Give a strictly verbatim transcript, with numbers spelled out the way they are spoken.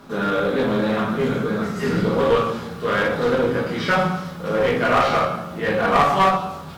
Lemănea în plină până să se dovădă, to je velika kiša, reka Raša je narasla,